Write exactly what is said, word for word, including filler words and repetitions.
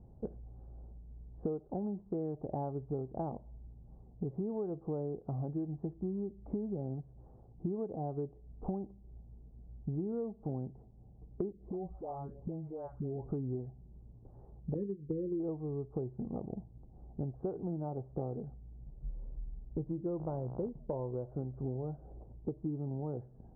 So it's only fair to average those out. If he were to play one hundred fifty-two games, he would average zero point eight two five change-off more per year. That is barely over replacement level, and certainly not a starter. If you go by a baseball reference lore, it's even worse.